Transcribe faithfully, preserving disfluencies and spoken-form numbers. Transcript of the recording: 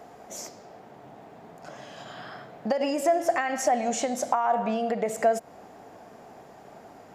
The reasons and solutions are being discussed.